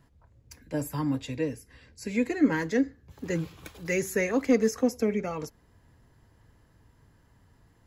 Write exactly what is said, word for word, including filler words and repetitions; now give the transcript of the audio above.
That's how much it is. So you can imagine that they say, okay, this costs thirty dollars.